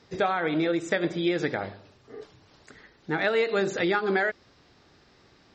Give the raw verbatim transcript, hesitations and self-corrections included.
diary nearly seventy years ago. Now, Eliot was a young American